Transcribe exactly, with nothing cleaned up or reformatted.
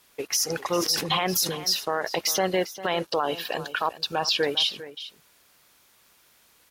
includes enhancements for extended plant life and crop maturation.